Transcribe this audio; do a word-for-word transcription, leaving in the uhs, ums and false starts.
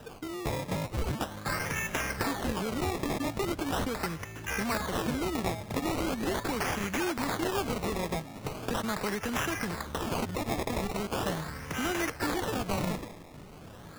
Космополитен Шоппинг, номер Лиссабон.